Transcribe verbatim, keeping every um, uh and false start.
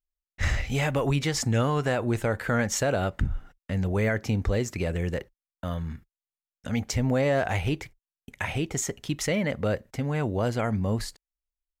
Yeah, but we just know that with our current setup and the way our team plays together, that um, I mean, Tim Weah. I hate to, I hate to say, keep saying it, but Tim Weah was our most